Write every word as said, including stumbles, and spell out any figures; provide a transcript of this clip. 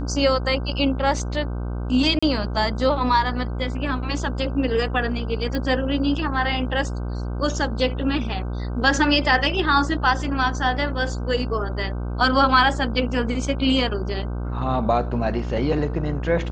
ये होता है कि इंटरेस्ट ये नहीं होता जो हमारा, मतलब जैसे कि हमें सब्जेक्ट मिल गए पढ़ने के लिए तो जरूरी नहीं कि हमारा इंटरेस्ट उस सब्जेक्ट में है। बस हम ये चाहते हैं कि हाँ उसमें पासिंग मार्क्स आ जाए, बस वही बहुत है, और वो हमारा सब्जेक्ट जल्दी से क्लियर हो जाए। हाँ बात तुम्हारी सही है, लेकिन इंटरेस्ट